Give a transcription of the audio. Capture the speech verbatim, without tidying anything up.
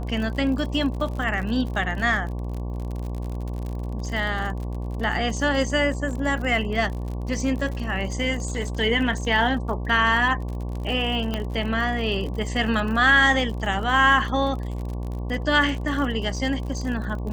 que no tengo tiempo para mí, para nada. O sea, la, eso, esa, esa es la realidad. Yo siento que a veces estoy demasiado enfocada en el tema de, de ser mamá, del trabajo, de todas estas obligaciones que se nos acumulan